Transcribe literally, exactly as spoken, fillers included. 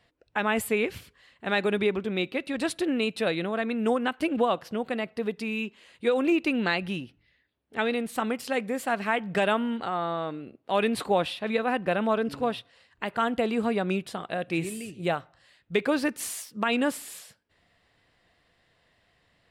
Am I safe? Am I going to be able to make it? You're just in nature. You know what I mean? No, nothing works. No connectivity. You're only eating Maggie. I mean, in summits like this, I've had garam um, orange squash. Have you ever had garam orange squash? I can't tell you how yummy it uh, tastes. Really? Yeah. Because it's minus